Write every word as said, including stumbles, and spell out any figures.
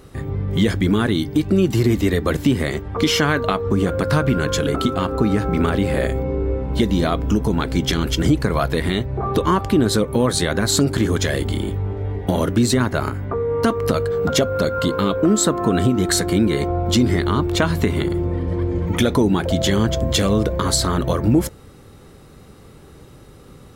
यह बीमारी इतनी धीरे धीरे बढ़ती है कि शायद आपको यह पता भी न चले कि आपको यह बीमारी है। यदि आप ग्लूकोमा की जांच नहीं करवाते हैं तो आपकी नजर और ज्यादा संकरी हो जाएगी, और भी ज्यादा तब तक जब तक कि आप उन सबको नहीं देख सकेंगे जिन्हें आप चाहते हैं। ग्लूकोमा की जांच जल्द, आसान और मुफ्त